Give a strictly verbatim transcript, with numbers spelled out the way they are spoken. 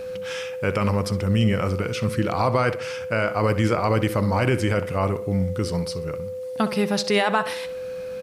äh, dann nochmal zum Termin gehen. Also da ist schon viel Arbeit, äh, aber diese Arbeit, die vermeidet sie halt gerade, um gesund zu werden. Okay, verstehe. Aber